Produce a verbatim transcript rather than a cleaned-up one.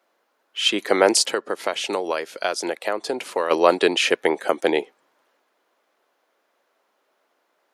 She commenced her professional life as an accountant for a London shipping company.